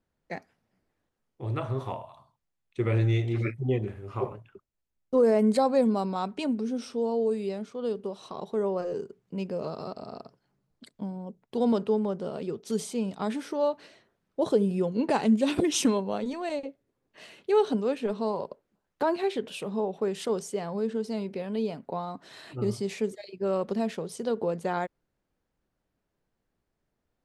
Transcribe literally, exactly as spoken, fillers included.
感。哦，那很好啊，就表示你你念的很好。对，你知道为什么吗？并不是说我语言说的有多好，或者我那个嗯多么多么的有自信，而是说我很勇敢。你知道为什么吗？因为因为很多时候刚开始的时候我会受限，我会受限于别人的眼光，尤嗯其是在一个不太熟悉的国家。